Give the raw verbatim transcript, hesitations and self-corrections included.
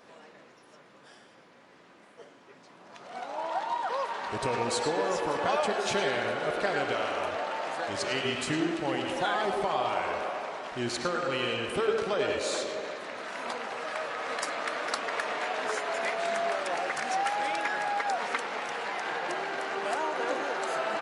The total score for Patrick Chan of Canada is eighty-two point five five. He is currently in third place.